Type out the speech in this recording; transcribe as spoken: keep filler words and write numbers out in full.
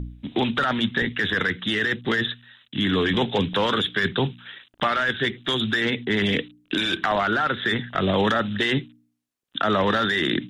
un trámite que se requiere, pues, y lo digo con todo respeto, para efectos de eh, avalarse a la hora de a la hora de